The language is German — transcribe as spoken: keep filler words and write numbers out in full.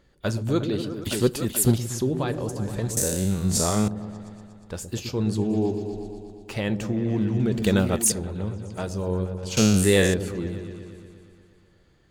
Also wirklich, ich würde jetzt mich so weit aus dem Fenster lehnen und sagen, das ist schon so Cantu Lumit Generation, ne? Also schon sehr früh.